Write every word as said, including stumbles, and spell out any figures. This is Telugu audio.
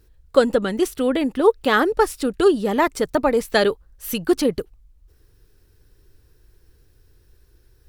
కొంతమంది స్టూడెంట్లు క్యాంపస్ చుట్టూ ఎలా చెత్త పడేస్తారో, సిగ్గుచేటు.